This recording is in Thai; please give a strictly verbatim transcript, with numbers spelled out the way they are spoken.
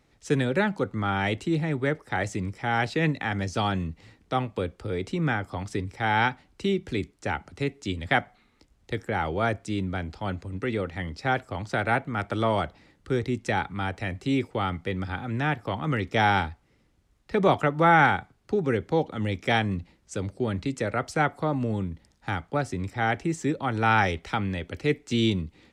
เสนอร่างกฎหมายที่ให้เว็บขายสินค้าเช่น Amazon ต้องเปิดเผยที่มาของสินค้าที่ผลิตจากประเทศจีนนะครับเธอกล่าวว่าจีนบั่นทอนผลประโยชน์แห่งชาติของสหรัฐมาตลอดเพื่อที่จะมาแทนที่ความเป็นมหาอำนาจของอเมริกาเธอบอกครับว่าผู้บริโภคอเมริกันสมควรที่จะรับทราบข้อมูลหากว่าสินค้าที่ซื้อออนไลน์ทำในประเทศจีน